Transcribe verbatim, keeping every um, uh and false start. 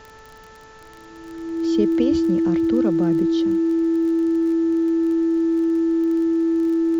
все песни артура бабича